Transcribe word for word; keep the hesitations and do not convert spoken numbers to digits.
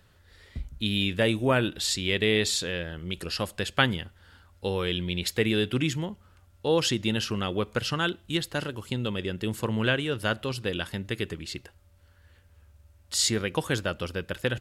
Y da igual si eres eh, Microsoft España o el Ministerio de Turismo, o si tienes una web personal y estás recogiendo mediante un formulario datos de la gente que te visita. Si recoges datos de terceras